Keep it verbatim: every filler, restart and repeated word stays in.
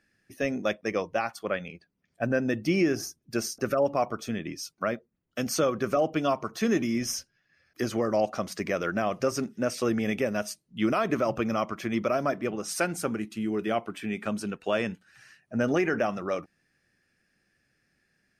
thing, like they go, that's what I need. And then the D is just develop opportunities, right? And so developing opportunities is where it all comes together. Now, it doesn't necessarily mean, again, that's you and I developing an opportunity, but I might be able to send somebody to you where the opportunity comes into play and, and then later down the road.